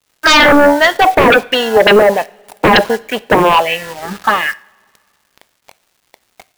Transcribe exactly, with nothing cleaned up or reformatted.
มันน่าจะปลายปีอยู่ประมาณแบบปลายพฤศจิกาอะไรอย่างเงี้ยค่ะ